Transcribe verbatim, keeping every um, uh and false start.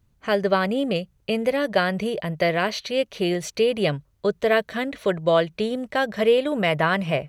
हल्द्वानी में इंदिरा गांधी अंतर्राष्ट्रीय खेल स्टेडियम उत्तराखंड फुटबॉल टीम का घरेलू मैदान है।